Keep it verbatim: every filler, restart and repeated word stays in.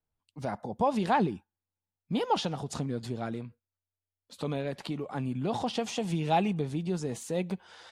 ואפרופו ויראלי, מי אמר שאנחנו צריכים להיות ויראליים? זאת אומרת, כאילו, אני לא חושב שוויראלי בווידאו זה הישג